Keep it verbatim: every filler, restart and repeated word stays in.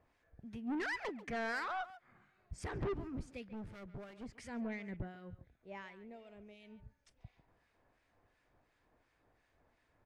You know I'm a girl? Some people mistake me for a boy just because I'm wearing a bow. Yeah, you know what I mean.